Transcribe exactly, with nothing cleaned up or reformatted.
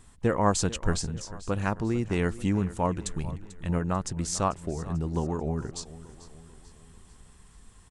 There are such persons, but happily they are few and far between, and are not to be sought for in the lower orders.